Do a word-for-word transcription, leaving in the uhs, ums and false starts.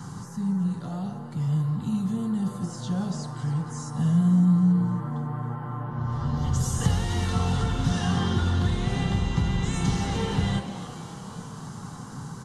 See me again, even if it's just pretend. Say you'll remember me.